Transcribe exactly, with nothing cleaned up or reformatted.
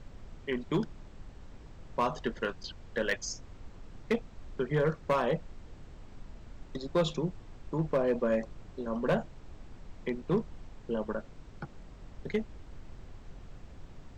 into path difference del x. Okay, so here pi is equals to two pi by lambda into lambda. Okay,